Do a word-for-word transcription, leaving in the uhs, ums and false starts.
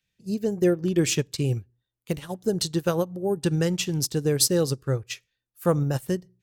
Even their leadership team can help them to develop more dimensions to their sales approach, from method